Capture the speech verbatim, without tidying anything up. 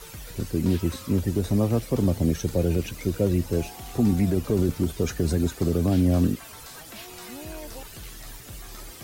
To nie, nie tylko sama platforma, tam jeszcze parę rzeczy przy okazji też. Punkt widokowy plus troszkę zagospodarowania.